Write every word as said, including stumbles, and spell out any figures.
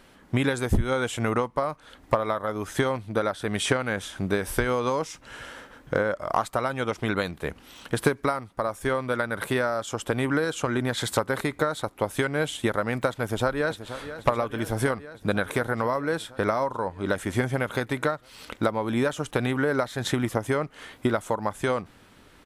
miles de ciudades en Europa para la reducción de las emisiones de C O dos eh, hasta el año dos mil veinte. Este plan para acción de la energía sostenible son líneas estratégicas, actuaciones y herramientas necesarias, necesarias para la utilización de energías renovables, el ahorro y la eficiencia energética, la movilidad sostenible, la sensibilización y la formación